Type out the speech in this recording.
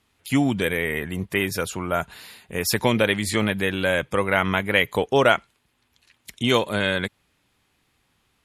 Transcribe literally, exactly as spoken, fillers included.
chiudere l'intesa sulla eh, seconda revisione del programma greco. Ora io eh,